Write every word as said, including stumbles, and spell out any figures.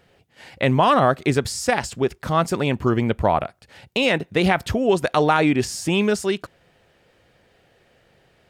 And Monarch is obsessed with constantly improving the product. And they have tools that allow you to seamlessly